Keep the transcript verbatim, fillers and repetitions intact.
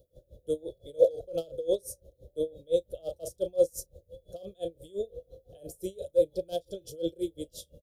to you know open our doors to make our customers come and view and see the international jewelry which